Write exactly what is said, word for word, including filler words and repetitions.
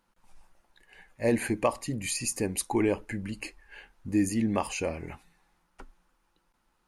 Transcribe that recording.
Elle fait partie du système scolaire public des îles Marshall.